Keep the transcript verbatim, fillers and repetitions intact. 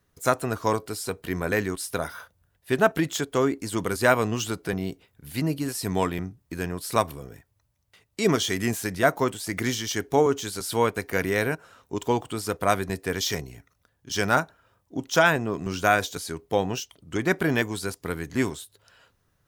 Сърцата на хората са прималели от страх. В една притча той изобразява нуждата ни винаги да се молим и да не отслабваме. Имаше един съдия, който се грижеше повече за своята кариера, отколкото за праведните решения. Жена, отчаяно нуждаеща се от помощ, дойде при него за справедливост.